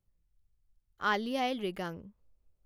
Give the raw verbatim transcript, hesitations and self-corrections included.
Ali Aye Ligang